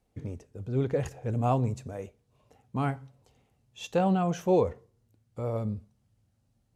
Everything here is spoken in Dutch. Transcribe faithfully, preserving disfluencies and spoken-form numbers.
niet. Dat bedoel ik echt helemaal niet mee. Maar stel nou eens voor, um,